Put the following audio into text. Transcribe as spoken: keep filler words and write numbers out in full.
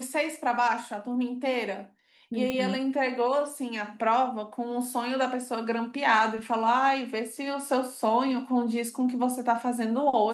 seis para baixo, a turma inteira. E aí ela Uhum. entregou assim a prova com o sonho da pessoa grampeado e falou: ai, vê se o seu sonho condiz com o que você está fazendo hoje.